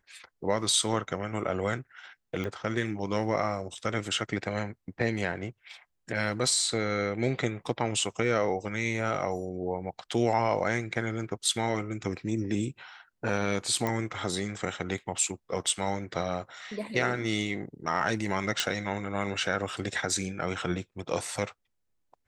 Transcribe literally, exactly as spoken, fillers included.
وبعض الصور كمان والألوان اللي تخلي الموضوع بقى مختلف بشكل تمام تاني يعني. آه، بس آه، ممكن قطعة موسيقية أو أغنية أو مقطوعة أو أيا كان اللي أنت بتسمعه اللي أنت بتميل ليه، آه، تسمعه وأنت حزين فيخليك مبسوط، أو تسمعه وأنت دي حقيقة. يعني عادي ما عندكش أي نوع من أنواع المشاعر ويخليك حزين أو يخليك متأثر.